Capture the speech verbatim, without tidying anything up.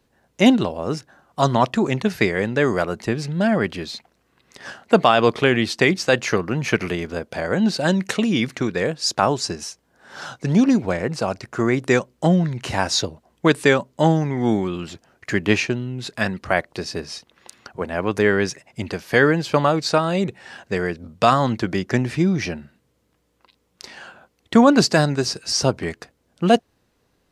In-laws are not to interfere in their relatives' marriages. The Bible clearly states that children should leave their parents and cleave to their spouses. The newlyweds are to create their own castle with their own rules, traditions, and practices. Whenever there is interference from outside, there is bound to be confusion. To understand this subject, let